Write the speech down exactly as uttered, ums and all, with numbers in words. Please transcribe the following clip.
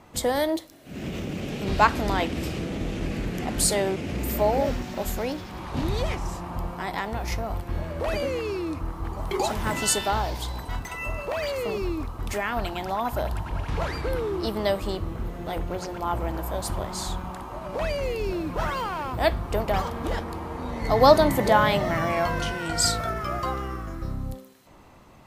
Turned. I'm back in like episode four or three. Yes. I, I'm not sure. Whee! Somehow he survived from drowning in lava, even though he like was in lava in the first place. Oh, don't die. Oh, well done for dying, Mario. Jeez.